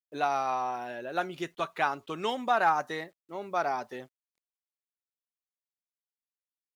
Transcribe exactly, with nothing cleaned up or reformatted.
la l'amichetto accanto. Non barate, non barate.